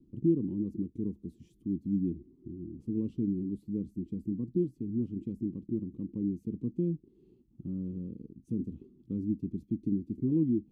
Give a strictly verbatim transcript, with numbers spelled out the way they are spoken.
партнером, а у нас маркировка существует в виде э, соглашения о государственном частном партнерстве. Нашим частным партнером компании ЦРПТ, э, Центр развития перспективных технологий.